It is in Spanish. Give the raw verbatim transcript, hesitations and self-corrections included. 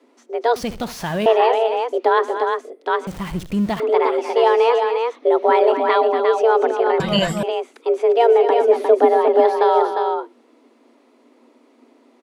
de todos estos saberes y todas, todas, todas estas distintas tradiciones, lo cual está buenísimo porque realmente en ese sentido me parece súper valioso